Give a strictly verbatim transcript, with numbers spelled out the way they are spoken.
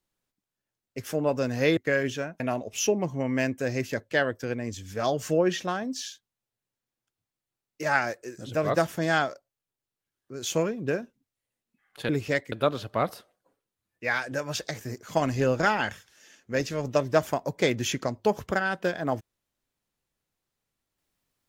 Ik vond dat een hele keuze. En dan op sommige momenten heeft jouw character ineens wel voice lines. Ja, dat, dat ik dacht van ja... Sorry, de? Hele gekke... Dat is apart. Ja, dat was echt gewoon heel raar. Weet je wel, dat ik dacht van... Oké, okay, dus je kan toch praten en dan...